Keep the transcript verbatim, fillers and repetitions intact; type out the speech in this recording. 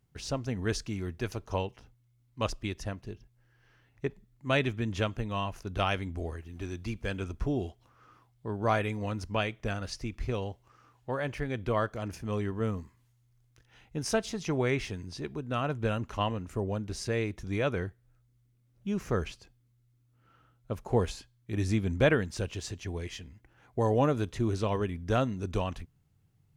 or something risky or difficult must be attempted. It might have been jumping off the diving board into the deep end of the pool, or riding one's bike down a steep hill, or entering a dark, unfamiliar room. In such situations, it would not have been uncommon for one to say to the other, "You first." Of course, it is even better in such a situation, where one of the two has already done the daunting